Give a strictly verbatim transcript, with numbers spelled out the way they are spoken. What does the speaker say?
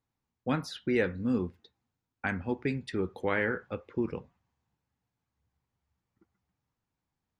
Once we have moved, I'm hoping to acquire a poodle.